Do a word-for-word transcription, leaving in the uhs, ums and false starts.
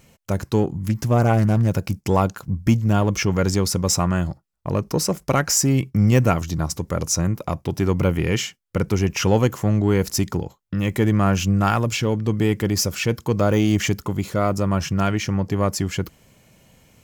tak to vytvára aj na mňa taký tlak byť najlepšou verziou seba samého. Ale to sa v praxi nedá vždy na sto percent a to ty dobre vieš, pretože človek funguje v cykloch. Niekedy máš najlepšie obdobie, kedy sa všetko darí, všetko vychádza, máš najvyššiu motiváciu, všetko